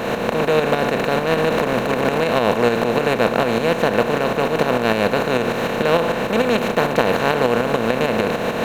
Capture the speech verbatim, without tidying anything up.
กูเดินมาถึงครั้งแรกแล้วกูกูนึกไม่ออกเลยกูก็เลยแบบเอาอย่างเงี้ยสัตว์แล้วกูเราเราก็ทำไงอ่ะก็คือแล้วนี่ไม่มีตังค์จ่ายค่ารถนะมึงแล้วเนี่ยเดี๋ยว